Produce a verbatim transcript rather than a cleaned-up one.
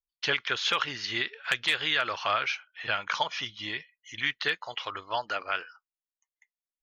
Quelques cerisiers aguerris à l'orage et un grand figuier y luttaient contre le vent d'aval.